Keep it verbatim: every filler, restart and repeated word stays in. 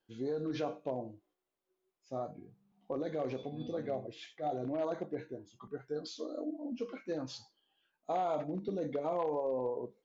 ver no Japão, sabe? Pô, legal, o Japão é muito legal, Uhum. mas, cara, não é lá que eu pertenço. O que eu pertenço é onde eu pertenço. Ah, muito legal